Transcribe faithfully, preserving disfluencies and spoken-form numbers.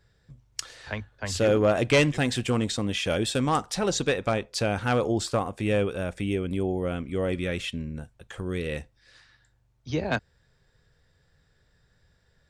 Thank, thank so, you. So uh, again, thanks for joining us on the show. So, Mark, tell us a bit about uh, how it all started for you, uh, for you and your um, your aviation career. Yeah.